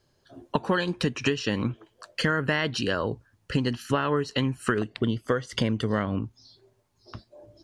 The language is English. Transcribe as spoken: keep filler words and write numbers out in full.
According to tradition, Caravaggio painted flowers and fruit when he first came to Rome.